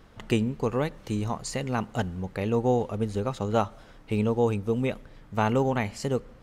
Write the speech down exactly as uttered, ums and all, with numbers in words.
kính của Rolex thì họ sẽ làm ẩn một cái logo ở bên dưới góc sáu giờ, hình logo hình vương miệng, và logo này sẽ được